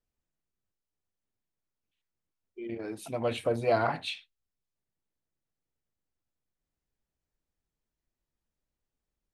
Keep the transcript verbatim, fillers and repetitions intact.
Esse negócio de fazer arte.